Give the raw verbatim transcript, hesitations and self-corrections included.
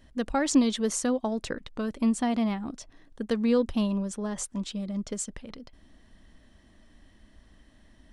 The parsonage was so altered, both inside and out, that the real pain was less than she had anticipated.